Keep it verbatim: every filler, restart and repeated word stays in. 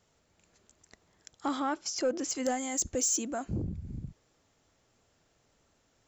ага все до свидания спасибо